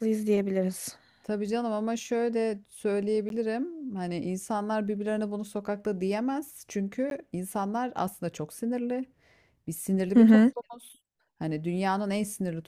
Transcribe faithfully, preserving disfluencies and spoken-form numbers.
haklıyız diyebiliriz. Tabii canım, ama şöyle söyleyebilirim. Hani insanlar birbirlerine bunu sokakta diyemez. Çünkü insanlar aslında çok sinirli. Biz sinirli Hı bir hı. toplumuz. Hani dünyanın en sinirli